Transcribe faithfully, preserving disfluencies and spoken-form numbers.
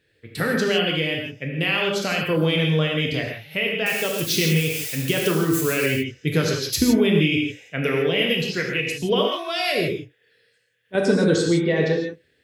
He turns around again, and now it's time for Wayne and Lanny to head back up the chimney and get the roof ready because it's too windy and their landing strip gets blown away. That's another sweet gadget.